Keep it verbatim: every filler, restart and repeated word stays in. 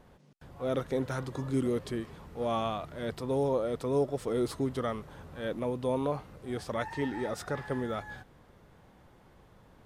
weerarka inta hadda ku geeriyootay waa todoba todoba qof ay isku jiraan nabadoono iyo saraakiil iyo askar kamid ah